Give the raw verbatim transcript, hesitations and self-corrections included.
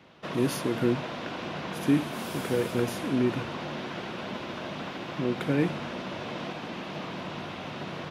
Yes, okay. See? Okay, nice indeed. Okay.